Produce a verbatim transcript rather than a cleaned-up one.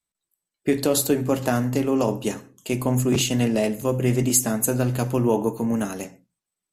Piuttosto importante è l'Olobbia, che confluisce nell'Elvo a breve distanza dal capoluogo comunale.